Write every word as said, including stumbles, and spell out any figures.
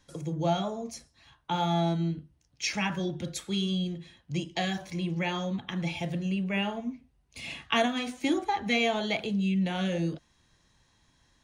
of the world, um, travel between the earthly realm and the heavenly realm. And I feel that they are letting you know